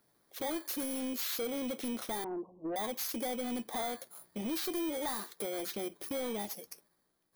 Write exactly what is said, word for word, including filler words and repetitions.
Fourteen silly-looking clowns waltzed together in the park, eliciting laughter as they peered at it.